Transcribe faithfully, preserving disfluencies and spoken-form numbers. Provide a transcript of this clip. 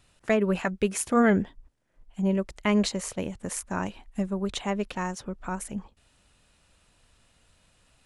afraid we have big storm," and he looked anxiously at the sky, over which heavy clouds were passing.